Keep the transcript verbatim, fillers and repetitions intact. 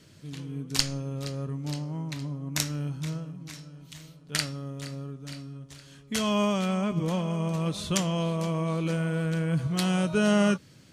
درمان دردم یا ابا صالح مدد